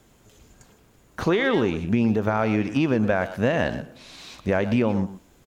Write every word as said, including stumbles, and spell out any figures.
clearly being devalued even back then. The ideal